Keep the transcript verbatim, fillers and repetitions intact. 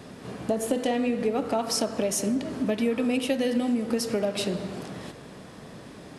That's the time you give a cough suppressant, but you have to make sure there is no mucus production.